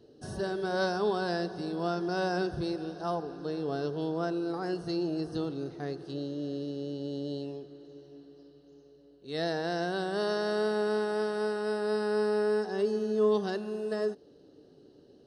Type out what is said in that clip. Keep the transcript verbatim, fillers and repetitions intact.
السماوات وما في الأرض وهو العزيز الحكيم يا أيها الذين